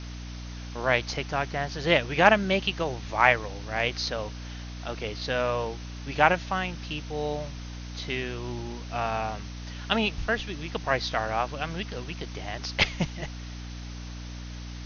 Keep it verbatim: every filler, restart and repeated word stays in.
Right, TikTok dances. Yeah, we gotta make it go viral, right? So, okay, so we gotta find people to. Um, I mean, first we we could probably start off. I mean, we could we could dance.